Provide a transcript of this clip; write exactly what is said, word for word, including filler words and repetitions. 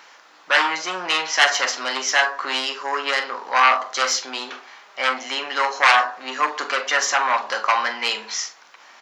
By using names such as Melissa Kui, Ho Yen Wah Jasmine, and Lim Lo Hua, we hope to capture some of the common names.